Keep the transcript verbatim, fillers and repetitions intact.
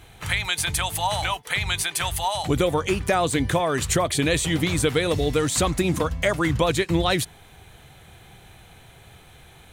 Payments until fall. No payments until fall. With over eight thousand cars, trucks, and S U Vs available, there's something for every budget and lifestyle.